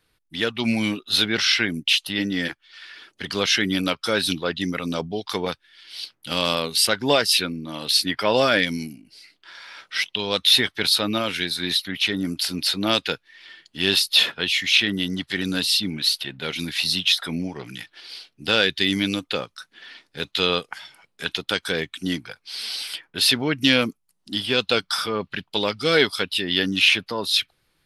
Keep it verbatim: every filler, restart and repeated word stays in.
Я думаю, завершим чтение приглашения на казнь Владимира Набокова. Согласен с Николаем, что от всех персонажей, за исключением Цинцинната, есть ощущение непереносимости, даже на физическом уровне. Да, это именно так. Это, это такая книга. Сегодня я так предполагаю, хотя я не считал